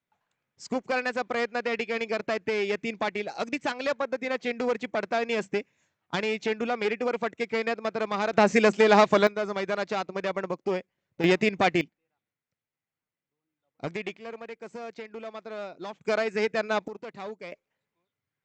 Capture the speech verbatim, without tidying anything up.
Scoop करण्याचा प्रयत्न त्या ठिकाणी करतायत ते यतीन पाटील. अगदी चांगल्या पद्धतीने चेंडूवरची पडताळणी असते आणि चेंडूला मेरिटवर फटके खेळण्यात मात्र महारत हासिल असलेला हा फलंदाज मैदानाच्या आतमध्ये आपण बघतोय तो यतीन पाटील. अगदी डिक्लेअर मध्ये कसं चेंडूला मात्र लॉफ्ट करायचं हे त्यांना पुरतं ठाऊक आहे.